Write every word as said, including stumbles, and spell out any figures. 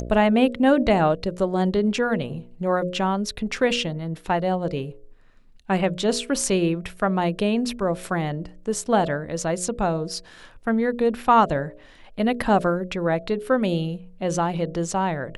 But I make no doubt of the London journey, nor of John's contrition and fidelity. I have just received from my Gainsborough friend this letter, as I suppose, from your good father, in a cover directed for me, as I had desired.